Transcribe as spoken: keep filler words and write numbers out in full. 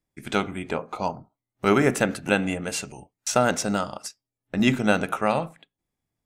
photography dot com, where we attempt to blend the immiscible, science and art, and you can learn the craft,